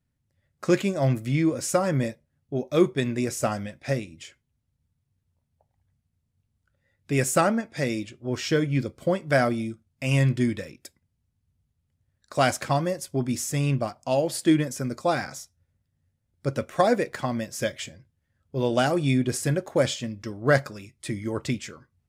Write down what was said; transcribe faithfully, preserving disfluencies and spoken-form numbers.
Clicking on View Assignment will open the assignment page. The assignment page will show you the point value and due date. Class comments will be seen by all students in the class, but the private comment section will allow you to send a question directly to your teacher.